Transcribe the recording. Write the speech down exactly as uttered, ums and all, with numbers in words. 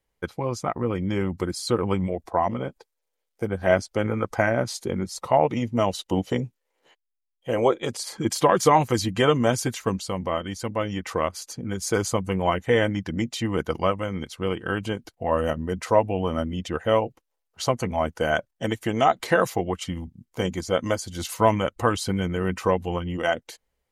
It's, well, it's not really new, but it's certainly more prominent than it has been in the past. And it's called email spoofing. And what it's it starts off as you get a message from somebody, somebody you trust, and it says something like, hey, I need to meet you at eleven. It's really urgent, or I'm in trouble and I need your help, or something like that. And if you're not careful, what you think is that message is from that person and they're in trouble and you act